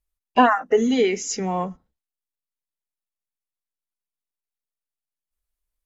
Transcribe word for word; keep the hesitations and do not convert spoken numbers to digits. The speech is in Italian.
Ah, bellissimo.